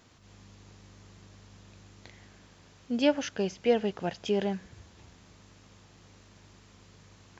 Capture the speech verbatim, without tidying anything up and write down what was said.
девушка из первой квартиры